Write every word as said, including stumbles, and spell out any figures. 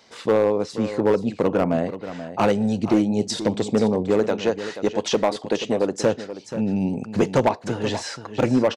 v, ve svých volebních programech, ale nikdy nic v tomto směru neudělali, takže je potřeba skutečně velice kvitovat, že první